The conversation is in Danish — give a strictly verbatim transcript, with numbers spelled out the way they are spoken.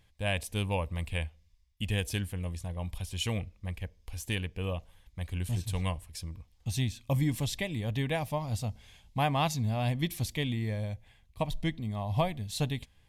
der er et sted, hvor at man kan, i det her tilfælde, når vi snakker om præstation, man kan præstere lidt bedre, man kan løfte lidt tungere, for eksempel. Præcis, og vi er jo forskellige, og det er jo derfor, altså mig og Martin har vidt forskellige øh, kropsbygninger og højde, så det